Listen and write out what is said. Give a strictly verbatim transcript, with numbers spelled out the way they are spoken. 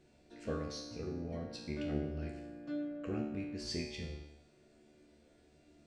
for us the rewards of eternal life. Grant, we beseech you,